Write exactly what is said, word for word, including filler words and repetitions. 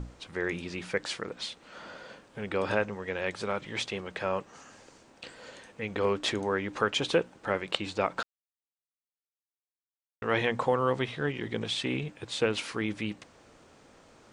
It's a very easy fix for this. I'm going to go ahead and we're going to exit out of your Steam account and go to where you purchased it, private keys dot com. In the right hand corner over here, you're going to see it says free V